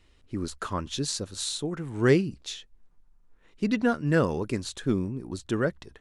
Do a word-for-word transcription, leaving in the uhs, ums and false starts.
He was conscious of a sort of rage. He did not know against whom it was directed.